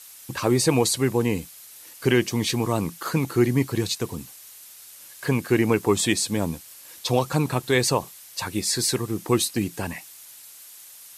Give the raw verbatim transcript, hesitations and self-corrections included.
다윗의 모습을 보니 그를 중심으로 한 큰 그림이 그려지더군. 큰 그림을 볼 수 있으면 정확한 각도에서 자기 스스로를 볼 수도 있다네.